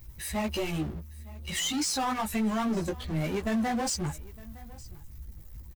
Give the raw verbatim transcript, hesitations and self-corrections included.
Fair game. If she saw nothing wrong with the play, then there was nothing.